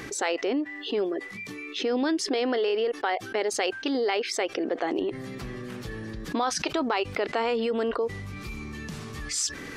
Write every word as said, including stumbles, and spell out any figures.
Parasite in human. Humans में malarial parasite की life cycle बतानी है। मॉस्किटो बाइट करता है ह्यूमन को,